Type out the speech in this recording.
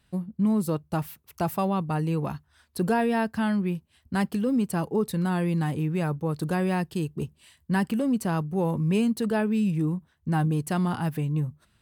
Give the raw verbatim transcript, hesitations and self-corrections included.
n'ụzọ Tafawa Balewa tụgharịa aka nri na kilomita otu narị na iri abụọ tụgharịa aka ekpe na kilomita abụọ mee ntụgharị U na Maitama Avenue.